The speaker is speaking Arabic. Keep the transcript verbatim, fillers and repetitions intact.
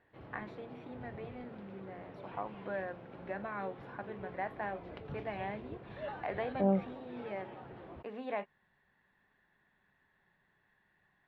عشان في ما بين صحاب الجامعة وصحاب المدرسة وكده يعني دايما اه في غيرة